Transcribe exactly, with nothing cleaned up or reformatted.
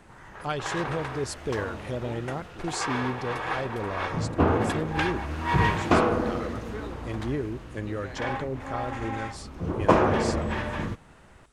I should have despaired had I not perceived and idolized within you, gracious Madonna, and you and your gentle godliness in myself.